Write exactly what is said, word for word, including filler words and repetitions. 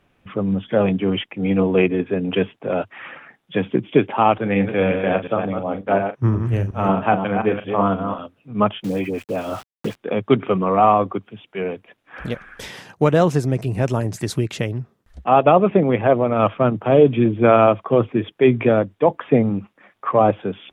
from Australian Jewish communal leaders, and just uh, just it's just heartening to have something like that mm, yeah. uh, happen at this time. Uh, much needed. Uh, just, uh, good for morale, good for spirit. Yeah. What else is making headlines this week, Shane? Uh, the other thing we have on our front page is, uh, of course, this big uh, doxing crisis